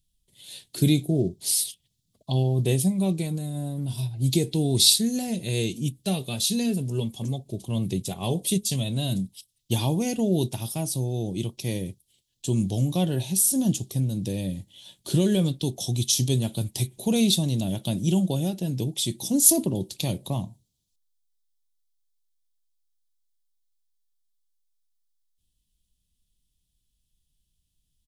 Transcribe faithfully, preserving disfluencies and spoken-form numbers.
그리고 어 내 생각에는 아 이게 또 실내에 있다가 실내에서 물론 밥 먹고 그런데 이제 아홉 시쯤에는 야외로 나가서 이렇게 좀 뭔가를 했으면 좋겠는데 그러려면 또 거기 주변 약간 데코레이션이나 약간 이런 거 해야 되는데 혹시 컨셉을 어떻게 할까?